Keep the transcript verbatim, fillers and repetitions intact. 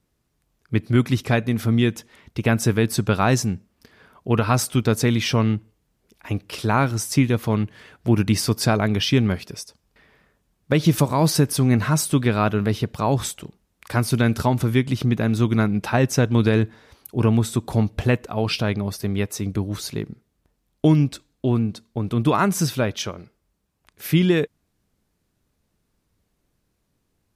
mit Möglichkeiten informiert, die ganze Welt zu bereisen? Oder hast du tatsächlich schon ein klares Ziel davon, wo du dich sozial engagieren möchtest? Welche Voraussetzungen hast du gerade und welche brauchst du? Kannst du deinen Traum verwirklichen mit einem sogenannten Teilzeitmodell oder musst du komplett aussteigen aus dem jetzigen Berufsleben? Und, und, und. Und du ahnst es vielleicht schon. Viele